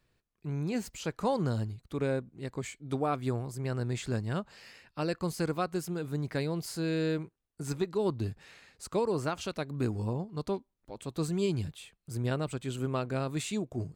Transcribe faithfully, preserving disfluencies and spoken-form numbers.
Nie z przekonań, które jakoś dławią zmianę myślenia, ale konserwatyzm wynikający z wygody. Skoro zawsze tak było, no to po co to zmieniać? Zmiana przecież wymaga wysiłku,